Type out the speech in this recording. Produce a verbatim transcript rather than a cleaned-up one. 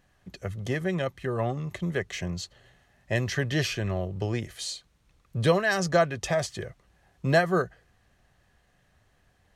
of giving up your own convictions and traditional beliefs. Don't ask God to test you. Never